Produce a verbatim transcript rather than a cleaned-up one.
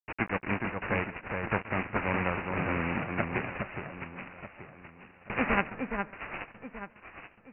Ich hab, ich hab, ich hab.